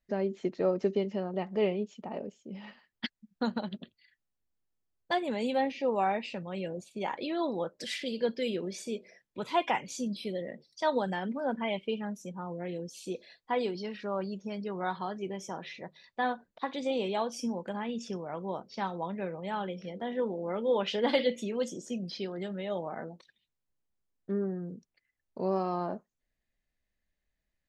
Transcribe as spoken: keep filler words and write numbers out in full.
到一起之后，就变成了两个人一起打游戏。那你们一般是玩什么游戏啊？因为我是一个对游戏不太感兴趣的人，像我男朋友他也非常喜欢玩游戏，他有些时候一天就玩好几个小时。但他之前也邀请我跟他一起玩过，像王者荣耀那些，但是我玩过，我实在是提不起兴趣，我就没有玩了。嗯，我